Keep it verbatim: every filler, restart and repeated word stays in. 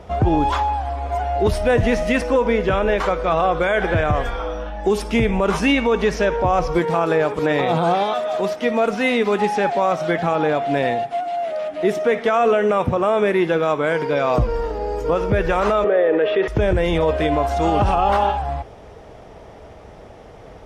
पूछ। उसने जिस जिसको भी जाने का कहा बैठ गया, उसकी मर्जी वो जिसे पास बिठा ले अपने, उसकी मर्जी वो जिसे पास बिठा ले अपने। इस पे क्या लड़ना फला मेरी जगह बैठ गया, बस में जाना में नशिस्तें नहीं होती मखसूस।